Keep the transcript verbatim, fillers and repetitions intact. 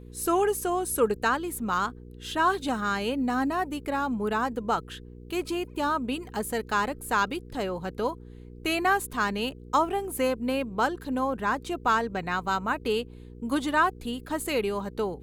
સોળસો સુડતાલીસમાં, શાહજહાંએ નાના દીકરા મુરાદ બક્ષ, કે જે ત્યાં બિનઅસરકારક સાબિત થયો હતો, તેના સ્થાને ઔરંગઝેબને બલ્ખનો રાજ્યપાલ બનાવવા માટે ગુજરાતથી ખસેડ્યો હતો.